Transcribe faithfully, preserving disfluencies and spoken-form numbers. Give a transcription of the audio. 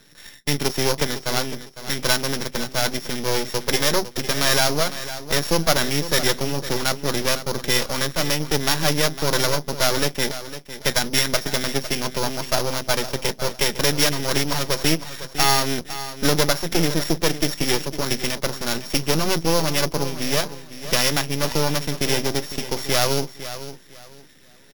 intrusivos que me estaban entrando mientras que me estabas diciendo eso. Primero, el tema del agua, eso para mí sería como que una prioridad, porque honestamente, más allá por el agua potable, que, que también básicamente si no tomamos agua, me parece que porque tres días nos morimos, algo así, um, lo que pasa es que yo soy súper quisquilloso con la higiene personal. Si yo no me puedo bañar por un día, ya imagino cómo me sentiría yo psicoseado